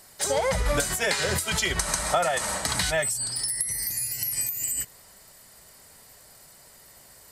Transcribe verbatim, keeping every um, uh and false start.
That's it? That's it. It's too cheap. All right. Next.